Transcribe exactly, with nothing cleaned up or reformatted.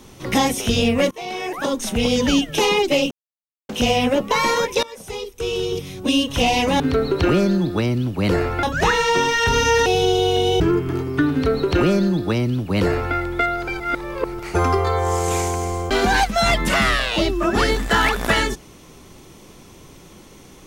'Cause here and there, folks really care. They care about your safety. We care about... Win-win-winner. Win-win-winner. One more time! With our friends.